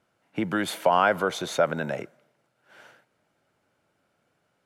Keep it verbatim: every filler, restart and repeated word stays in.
Hebrews five, verses seven and eight.